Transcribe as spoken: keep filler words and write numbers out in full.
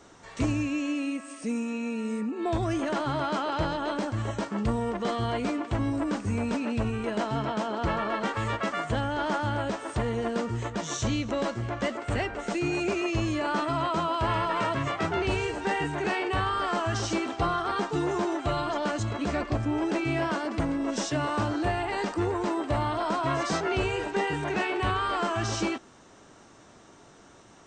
Ti si moja nova infuzija, za cel život percepcija. Niz beskrajna širpa pluvaš i kako furija duša lekuvaš. Niz beskrajna širpa